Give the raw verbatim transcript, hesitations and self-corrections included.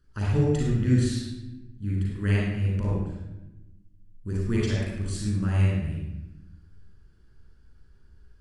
I hope to induce you to grant me a boat with which I can pursue my enemy.